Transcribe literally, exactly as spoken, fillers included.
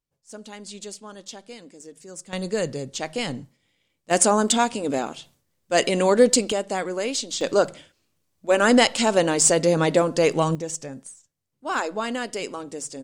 Sometimes you just want to check in because it feels kind of good to check in. That's all I'm talking about. But in order to get that relationship, look, when I met Kevin, I said to him, I don't date long distance. Why? Why not date long distance?